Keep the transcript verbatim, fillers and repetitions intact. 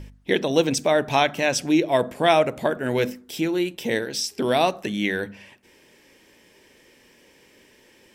Here at the Live Inspired Podcast, we are proud to partner with Keeley Cares throughout the year.